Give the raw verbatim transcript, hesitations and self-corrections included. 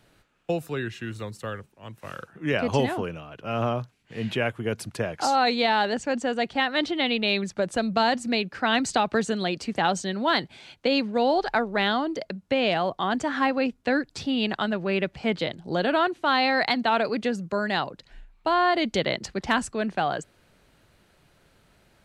Hopefully your shoes don't start on fire. Yeah, hopefully know. not. Uh-huh. And Jack, we got some text. Oh, yeah. This one says, I can't mention any names, but some buds made Crime Stoppers in late two thousand one. They rolled a round bale onto Highway thirteen on the way to Pigeon, lit it on fire, and thought it would just burn out. But it didn't. Wetaskiwin fellas.